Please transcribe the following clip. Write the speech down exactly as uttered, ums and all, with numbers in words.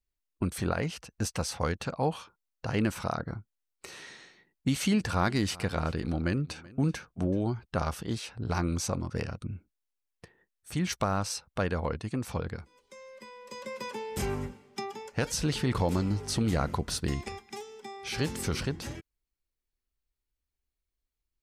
Und vielleicht ist das heute auch deine Frage. Wie viel trage ich gerade im Moment und wo darf ich langsamer werden? Viel Spaß bei der heutigen Folge. Herzlich willkommen zum Jakobsweg. Schritt für Schritt